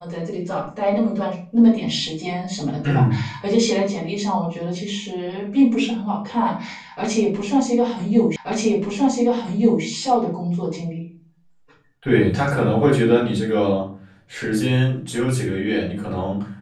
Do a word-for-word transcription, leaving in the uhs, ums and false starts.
在这里早待那么一段那么点时间什么的，对吧？嗯而且写在简历上，我觉得其实并不是很好看，而且也不算是一个很有，而且也不算是一个很有效的工作经历。对，他可能会觉得你这个时间只有几个月，你可能